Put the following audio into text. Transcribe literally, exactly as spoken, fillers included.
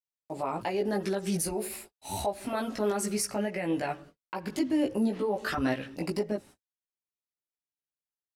A jednak dla widzów Hoffman to nazwisko legenda. A gdyby nie było kamer, gdyby